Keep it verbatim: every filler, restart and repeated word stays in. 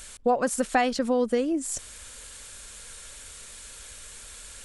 What was the fate of all these?